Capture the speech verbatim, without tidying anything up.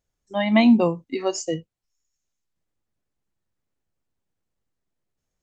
Não emendou. E você?